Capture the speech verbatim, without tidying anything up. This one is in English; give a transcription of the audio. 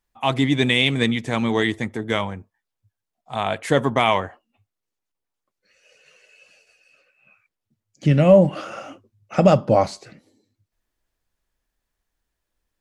I'll give you the name, and then you tell me where you think they're going. Uh, Trevor Bauer. You know, how about Boston?